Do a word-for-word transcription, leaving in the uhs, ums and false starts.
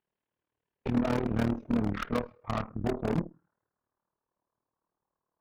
im angrenzenden Schlosspark Bochum.